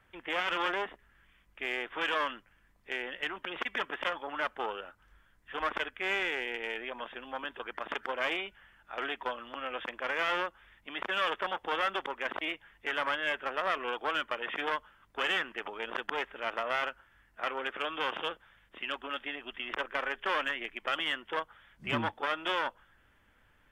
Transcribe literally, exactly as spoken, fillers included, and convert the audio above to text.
veinte árboles que fueron, eh, en un principio empezaron con una poda. Yo me acerqué, eh, digamos, en un momento que pasé por ahí, hablé con uno de los encargados y me dice, no, lo estamos podando porque así es la manera de trasladarlo, lo cual me pareció coherente, porque no se puede trasladar árboles frondosos, sino que uno tiene que utilizar carretones y equipamiento, digamos, mm. cuando